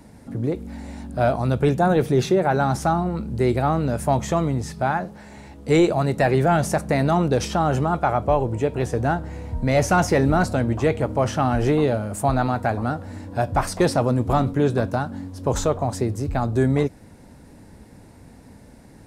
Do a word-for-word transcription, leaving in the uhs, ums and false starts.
public. Euh, on a pris le temps de réfléchir à l'ensemble des grandes fonctions municipales et on est arrivé à un certain nombre de changements par rapport au budget précédent, mais essentiellement, c'est un budget qui n'a pas changé euh, fondamentalement euh, parce que ça va nous prendre plus de temps. C'est pour ça qu'on s'est dit qu'en deux mille